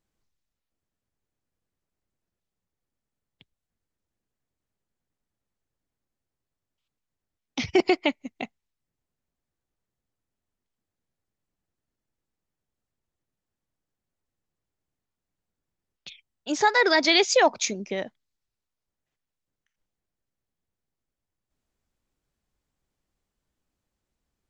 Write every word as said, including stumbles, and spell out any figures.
İnsanların acelesi yok çünkü.